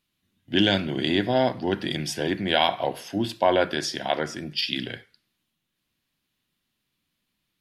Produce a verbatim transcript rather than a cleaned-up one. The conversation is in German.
Villanueva wurde im selben Jahr auch Fußballer des Jahres in Chile.